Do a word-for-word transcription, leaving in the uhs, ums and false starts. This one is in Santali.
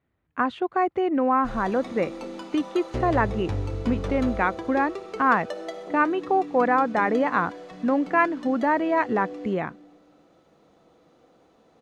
ᱟᱥᱚᱠᱟᱭᱛᱮ ᱱᱚᱣᱟ ᱦᱟᱞᱚᱛ ᱨᱮ ᱛᱤᱠᱤᱪᱪᱷᱟ ᱞᱟᱹᱜᱤᱫ ᱢᱤᱫᱴᱟᱝ ᱜᱟᱹᱠᱷᱩᱲᱟᱱ ᱟᱨ ᱠᱟᱹᱢᱤᱠᱚ ᱠᱚᱨᱟᱣ ᱫᱟᱲᱮᱭᱟᱜᱼᱟ ᱱᱚᱝᱠᱟᱱ ᱦᱩᱫᱟᱹ ᱨᱮᱭᱟᱜ ᱞᱟᱹᱠᱛᱤᱭᱟ ᱾